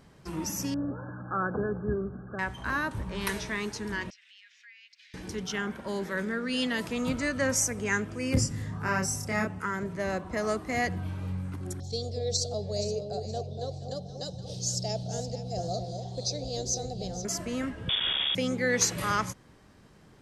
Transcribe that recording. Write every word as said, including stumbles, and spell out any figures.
You see, uh, they're doing step up and trying to not to be afraid to jump over. Marina, can you do this again, please? Uh, step on the pillow pit. Fingers away. Uh, nope, nope, nope, nope. Step on the pillow. Put your hands on the balance beam. Fingers off.